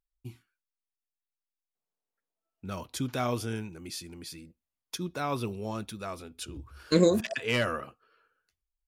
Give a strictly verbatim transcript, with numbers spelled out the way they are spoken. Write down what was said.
No, two thousand. Let me see. Let me see. two thousand one, two thousand two. Mm-hmm. That era.